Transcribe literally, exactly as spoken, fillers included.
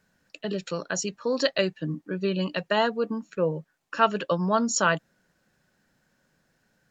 a little as he pulled it open, revealing a bare wooden floor covered on one side